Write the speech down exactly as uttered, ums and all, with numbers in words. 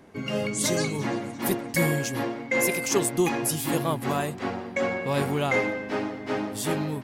Gémeaux, faites un jeu. C'est quelque chose d'autre, différent, voyez. Voyez, voilà. Gémeaux.